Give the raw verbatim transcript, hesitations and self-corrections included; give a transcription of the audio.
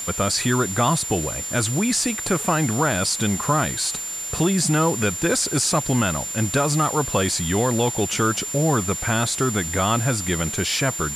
with us here at Gospel Way as we seek to find rest in Christ. Please note that this is supplemental and does not replace your local church or the pastor that God has given to shepherd